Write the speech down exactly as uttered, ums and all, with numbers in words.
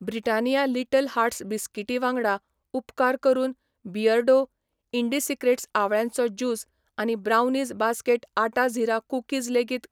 Britannia little hearts बिस्किटी वांगडा, उपकार करून बियर्डो, ईंडीसिक्रेट्स आंवळ्याचो ज्यूस आनी ब्रावनीज बास्केट आटा झीरा कुकीज लेगीत